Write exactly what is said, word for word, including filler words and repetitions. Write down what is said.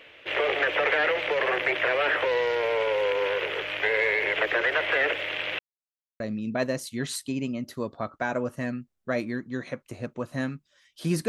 Me otorgaron por mi trabajo de Meta de Nacer. What I mean by this, you're skating into a puck battle with him, right? You're you're hip to hip with him. He's